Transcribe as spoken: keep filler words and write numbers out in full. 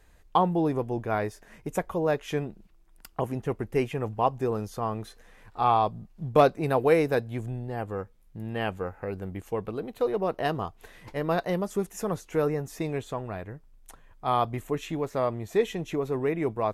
unbelievable, guys. It's a collection of interpretation of Bob Dylan songs, uh, but in a way that you've never, never heard them before. But let me tell you about Emma. Emma, Emma Swift is an Australian singer-songwriter. Uh, before she was a musician, she was a radio broadcaster.